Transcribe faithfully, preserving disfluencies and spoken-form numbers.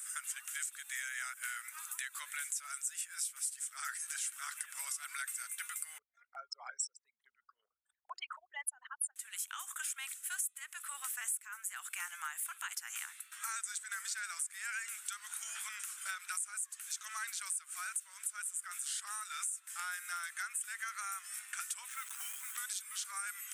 ein Begriff, der ja ähm, der Koblenzer an sich ist, was die Frage des Sprachgebrauchs anbelangt hat. Deppeko, also heißt das Ding Deppeko. Und den Koblenzern hat es natürlich auch geschmeckt. Fürs Deppekuchenfest kamen sie auch gerne mal von weiter her. Also ich bin der Michael aus Gering, Deppekuchen. Ähm, das heißt, ich komme eigentlich aus der Pfalz. Bei uns heißt das Ganze Schales. Ein äh, ganz leckerer Kartoffelkuchen würde ich ihn beschreiben.